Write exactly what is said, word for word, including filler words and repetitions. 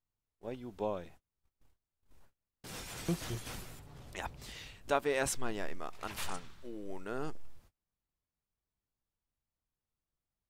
Why you boy? Okay. Ja, da wir erstmal ja immer anfangen ohne